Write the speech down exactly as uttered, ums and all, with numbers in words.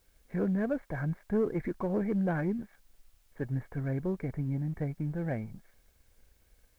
"He'll never stand still if you call him names," said Mr. Rabel, getting in and taking the reins.